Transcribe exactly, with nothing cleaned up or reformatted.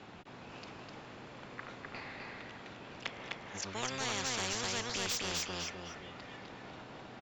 Сборная Союза песни.